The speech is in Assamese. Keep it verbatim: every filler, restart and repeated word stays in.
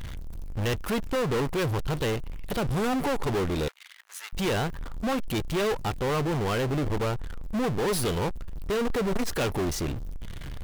নেতৃত্বৰ দলটোৱে হঠাতে এটা ভয়ংকৰ খবৰ দিলে যেতিয়া মই কেতিয়াও আঁতৰাব নোৱাৰে বুলি ভবা মোৰ বছজনক তেওঁলোকে বহিষ্কাৰ কৰিছিল।